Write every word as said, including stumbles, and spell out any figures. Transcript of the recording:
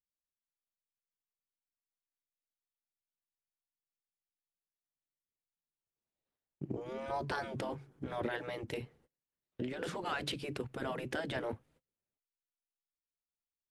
No tanto, no realmente. Yo los jugaba de chiquito, pero ahorita ya no.